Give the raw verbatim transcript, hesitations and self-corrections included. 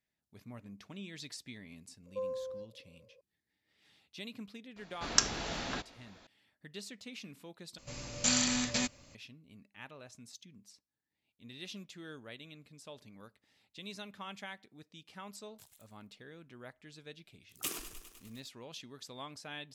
with more than twenty years' experience in leading school change. Jenny completed her doctorate in twenty ten. Her dissertation focused on in adolescent students. In addition to her writing and consulting work, Jenny is on contract with the Council of Ontario Directors of Education. In this role, she works alongside